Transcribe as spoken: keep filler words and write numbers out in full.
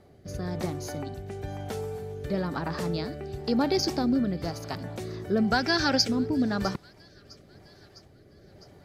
dan seni. Dalam arahannya, Imade Sutomo menegaskan, lembaga harus mampu menambah